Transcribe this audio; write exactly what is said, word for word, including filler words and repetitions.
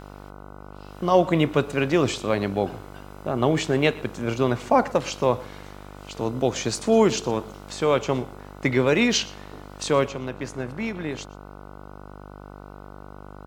Наука не подтвердила существование Бога. Да, научно нет подтвержденных фактов, что, что вот Бог существует, что вот все, о чем ты говоришь, все, о чем написано в Библии,